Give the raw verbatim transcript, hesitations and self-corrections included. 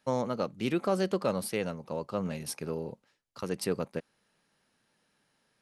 そのなんかビル風とかのせいなのかわかんないですけど、風強かったり。